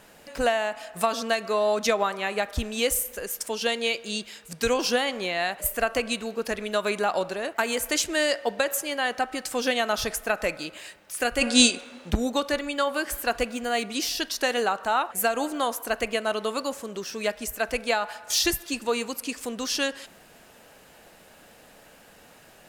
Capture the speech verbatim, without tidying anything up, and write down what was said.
ważnego działania, jakim jest stworzenie i wdrożenie strategii długoterminowej dla Odry, a jesteśmy obecnie na etapie tworzenia naszych strategii. Strategii długoterminowych, strategii na najbliższe cztery lata, zarówno strategia Narodowego Funduszu, jak i strategia wszystkich wojewódzkich funduszy